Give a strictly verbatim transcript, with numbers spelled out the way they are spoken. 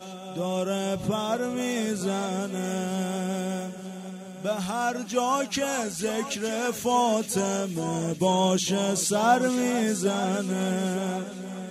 داره پر میزنه به هر جا که ذکر فاطمه باشه سر میزنه.